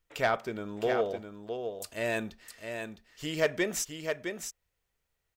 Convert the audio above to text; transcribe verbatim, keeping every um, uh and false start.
captain in Lowell. Captain in Lowell. And and he had been he had been